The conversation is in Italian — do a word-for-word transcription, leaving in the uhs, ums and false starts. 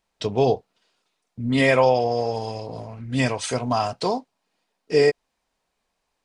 boh, mi ero, mi ero fermato